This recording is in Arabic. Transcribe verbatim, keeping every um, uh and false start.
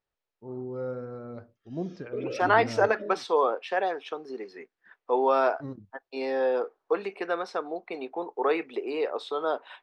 و وممتع مش أنا عايز للناس. أسألك بس هو شارع الشانزليزيه هو إمم. يعني قُل لي كده مثلًا ممكن يكون قريب لإيه؟ أصل أنا